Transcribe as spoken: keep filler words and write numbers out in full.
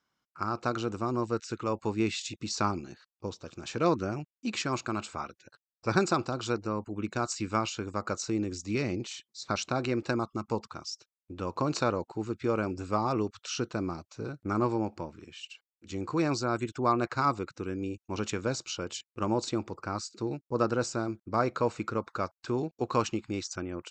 a także dwa nowe cykle opowieści pisanych, Postać na środę i Książka na czwartek. Zachęcam także do publikacji Waszych wakacyjnych zdjęć z hashtagiem temat na podcast. Do końca roku wypiorę dwa lub trzy tematy na nową opowieść. Dziękuję za wirtualne kawy, którymi możecie wesprzeć promocję podcastu pod adresem buycoffee kropka to ukośnik miejsca nieoczywiste.